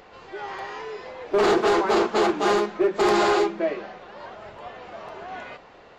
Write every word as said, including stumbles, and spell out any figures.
Defesa Bay.